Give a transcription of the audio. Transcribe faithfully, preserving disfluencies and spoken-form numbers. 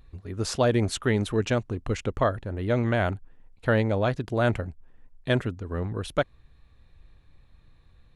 The sliding screens were gently pushed apart, and a young man, carrying a lighted lantern, entered the room respectfully.